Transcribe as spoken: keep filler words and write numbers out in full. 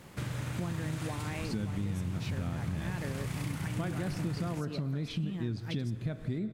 wondering why, why does insured pack matter. And I My guest this hour on Nation is Jim Kepke.